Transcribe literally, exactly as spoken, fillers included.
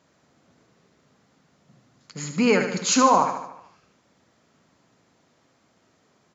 сбер ты че